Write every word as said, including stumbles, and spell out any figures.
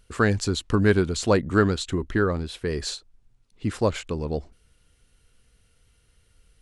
Francis permitted a slight grimace to appear on his face. He flushed a little.